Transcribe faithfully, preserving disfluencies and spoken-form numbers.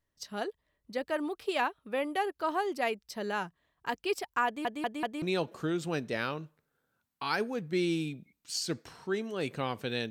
छल जकर मुखिया वेंडर कहल जाइत छलाह आ किछु आदि Neil Cruz went down, I would be supremely confident